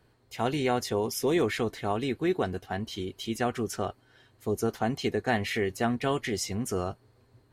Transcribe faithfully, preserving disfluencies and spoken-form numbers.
条例要求所有受条例规管的团体提交注册，否则团体的干事将招致刑责。